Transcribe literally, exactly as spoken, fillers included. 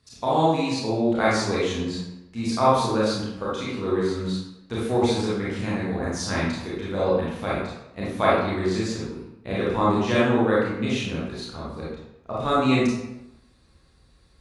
All these old isolations, these obsolescent particularisms, the forces of mechanical and scientific development fight, and fight irresistibly, and upon the general recognition of this conflict, upon the